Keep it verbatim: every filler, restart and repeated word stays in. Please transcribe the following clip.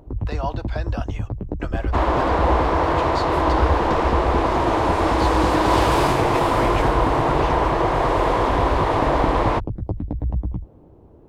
They all depend on you, no matter the weather, emergency, time of day.